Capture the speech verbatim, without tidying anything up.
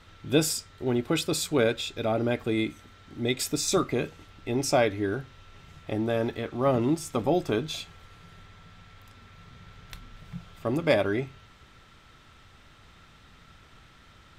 This, when you push the switch, it automatically makes the circuit inside here, and then it runs the voltage from the battery